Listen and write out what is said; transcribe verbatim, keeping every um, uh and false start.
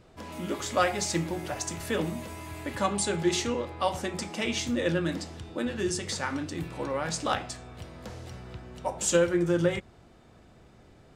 looks like a simple plastic film becomes a visual authentication element when it is examined in polarized light. Observing the label